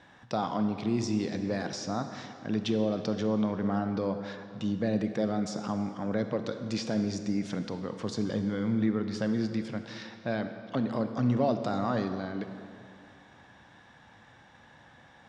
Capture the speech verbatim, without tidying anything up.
Ogni crisi è diversa. Leggevo l'altro giorno un rimando di Benedict Evans a un, a un report This Time is Different, o forse è un libro This Time is Different. Eh, ogni, ogni volta, no, il,